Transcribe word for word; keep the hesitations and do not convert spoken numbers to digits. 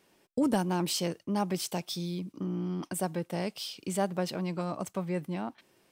uda nam się nabyć taki mm, zabytek i zadbać o niego odpowiednio,